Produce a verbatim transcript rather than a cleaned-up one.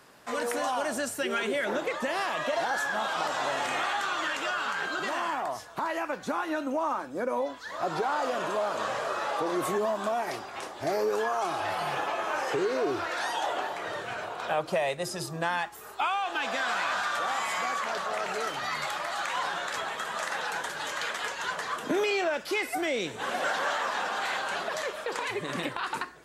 What is, this, what is this thing right here? Look at that. Get That's it. not my plan. Oh, my God. Look at now, that. I have a giant one, you know, a giant one. So if you don't mind, here you are. See? Okay, this is not... Oh, my God. That's, that's my problem. Mila, kiss me. Oh, my God.